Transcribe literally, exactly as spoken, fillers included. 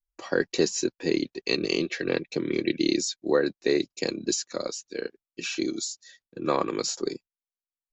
participate in internet communities where they can discuss their issues anonymously.